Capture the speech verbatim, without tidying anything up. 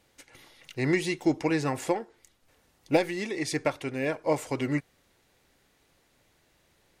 et musicaux pour les enfants, la ville et ses partenaires offrent de multiples